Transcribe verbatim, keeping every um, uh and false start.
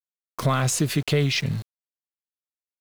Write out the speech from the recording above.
classification,